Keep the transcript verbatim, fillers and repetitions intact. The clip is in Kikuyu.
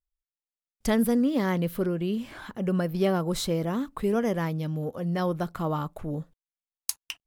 Tanzania nĩ bũrũri andũ mathiaga gũcera kwĩrorera nyamũ na ũthaka wakuo.